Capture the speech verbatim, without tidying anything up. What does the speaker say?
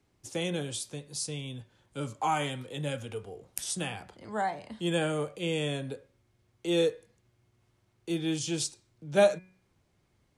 Thanos th- scene of I am inevitable. Snap. Right. You know, and it it is just that